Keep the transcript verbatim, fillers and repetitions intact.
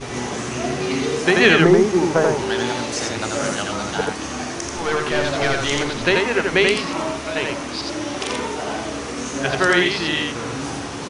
They did amazing things. Maybe I'm saying another devil than that. They were casting out demons. They did amazing things. It's very easy